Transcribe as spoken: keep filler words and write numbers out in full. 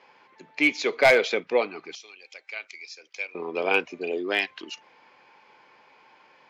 Tizio, Caio, Sempronio, che sono gli attaccanti che si alternano davanti nella Juventus,